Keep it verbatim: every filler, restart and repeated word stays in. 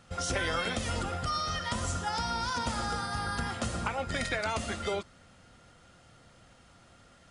Say, Ernest. I don't think that outfit goes.